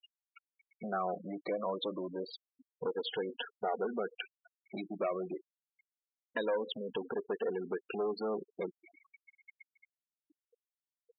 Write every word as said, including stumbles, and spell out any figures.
Now you can also do this with a straight barrel, but easy barrel allows me to grip it a little bit closer. Like